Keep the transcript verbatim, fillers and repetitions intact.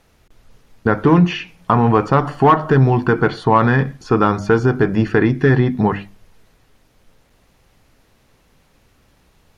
De atunci am învățat foarte multe persoane să danseze pe diferite ritmuri.